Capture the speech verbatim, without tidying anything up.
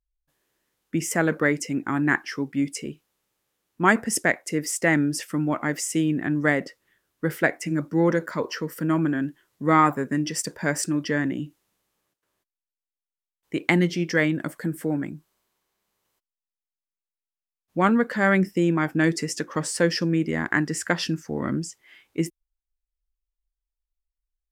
be celebrating our natural beauty. My perspective stems from what I've seen and read, reflecting a broader cultural phenomenon rather than just a personal journey. The energy drain of conforming. One recurring theme I've noticed across social media and discussion forums is